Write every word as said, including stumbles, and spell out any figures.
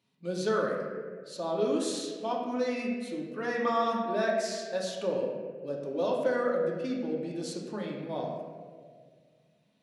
Missouri, Salus Populi Suprema Lex Esto. Let the welfare of the people be the supreme law.